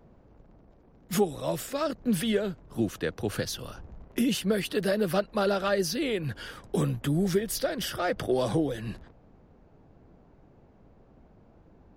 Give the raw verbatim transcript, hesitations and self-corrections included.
»Worauf warten wir?« ruft der Professor. »Ich möchte deine Wandmalerei sehen, und du willst ein Schreibrohr holen.«